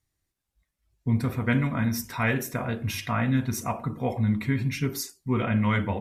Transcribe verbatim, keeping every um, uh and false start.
Unter Verwendung eines Teils der alten Steine des abgebrochenen Kirchenschiffs wurde ein Neubau